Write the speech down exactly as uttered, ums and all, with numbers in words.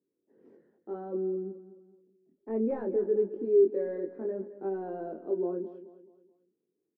Um, and yeah, they're really cute. They're kind of uh, a launch